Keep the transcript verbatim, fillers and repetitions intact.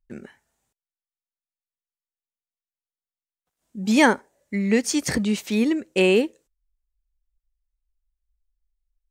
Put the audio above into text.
Bien, le titre du film est